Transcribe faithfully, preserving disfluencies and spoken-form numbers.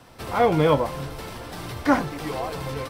哎，我没有吧？干！有啊，有没有？